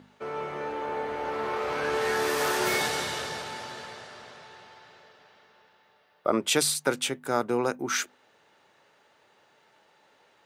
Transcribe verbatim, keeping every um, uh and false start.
Pan Chester čeká dole už